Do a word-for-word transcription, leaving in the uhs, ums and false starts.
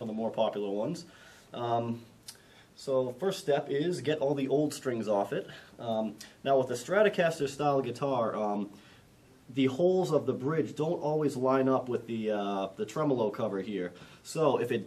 of the more popular ones. Um, so first step is get all the old strings off it. Um, now with the Stratocaster style guitar, um, the holes of the bridge don't always line up with the, uh, the tremolo cover here. So if it